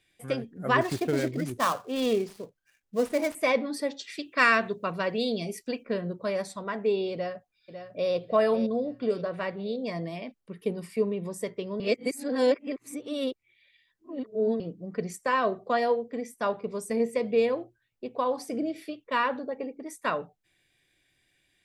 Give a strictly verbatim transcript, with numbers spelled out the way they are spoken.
Tem vários tipos de cristal. Isso. Você recebe um certificado com a varinha explicando qual é a sua madeira, é, qual é o núcleo da varinha, né? Porque no filme você tem um e um, um cristal, qual é o cristal que você recebeu e qual o significado daquele cristal.